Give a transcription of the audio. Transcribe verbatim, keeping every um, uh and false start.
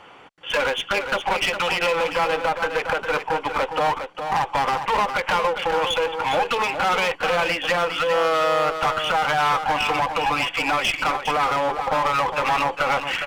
Se respectă procedurile legale date de către producător, aparatura pe care o folosesc, modul în care realizează taxarea consumatorului final și calcularea orelor de manoperă